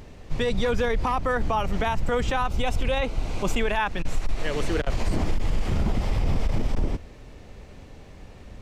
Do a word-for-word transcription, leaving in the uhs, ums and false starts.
Big Yozeri popper, bought it from Bass Pro Shops yesterday. We'll see what happens. Yeah, we'll see what happens.